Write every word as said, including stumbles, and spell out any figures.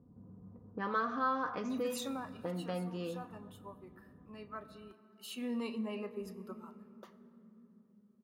Yamaha, S P I, Bengi. Żaden człowiek najbardziej silny i najlepiej zbudowany.